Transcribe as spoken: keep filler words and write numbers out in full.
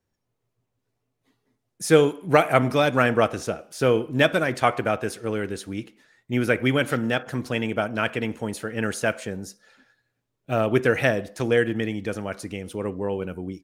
So I'm glad Ryan brought this up. So Nep and I talked about this earlier this week, and he was like, we went from Nep complaining about not getting points for interceptions uh, with their head to Laird admitting he doesn't watch the games. What a whirlwind of a week.